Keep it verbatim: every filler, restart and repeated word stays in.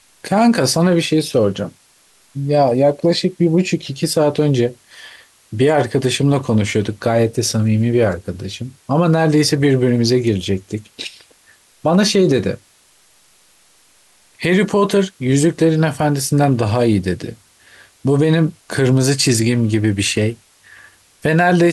Kanka sana bir şey soracağım. Ya yaklaşık bir buçuk iki saat önce bir arkadaşımla konuşuyorduk. Gayet de samimi bir arkadaşım. Ama neredeyse birbirimize girecektik. Bana şey dedi. Harry Potter Yüzüklerin Efendisi'nden daha iyi dedi. Bu benim kırmızı çizgim gibi bir şey. Ve neredeyse